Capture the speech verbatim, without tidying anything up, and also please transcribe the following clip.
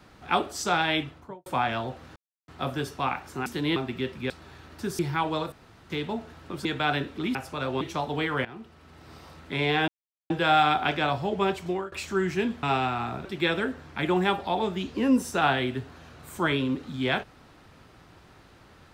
outside profile of this box. And I just wanted to get together to see how well it fits the table. Let's see about an, at least that's what I want to all the way around. And uh, I got a whole bunch more extrusion uh, together. I don't have all of the inside frame yet.